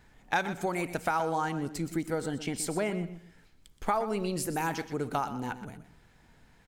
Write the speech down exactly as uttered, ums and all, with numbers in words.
Evan Fournier at the foul line with two free throws and a chance to win probably means the Magic would have gotten that win.